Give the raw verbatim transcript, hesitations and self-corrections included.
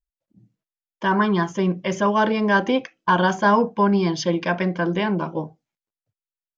Tamaina zein ezaugarriengatik arraza hau ponien sailkapen taldean dago.